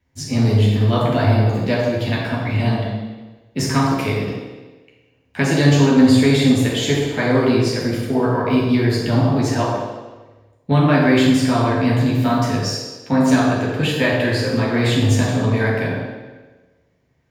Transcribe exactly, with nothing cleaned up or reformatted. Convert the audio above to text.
His image and loved by him with a depth we cannot comprehend, is complicated. Presidential administrations that shift priorities every four or eight years don't always help. One migration scholar, Anthony Fontes, points out that the push factors of migration in Central America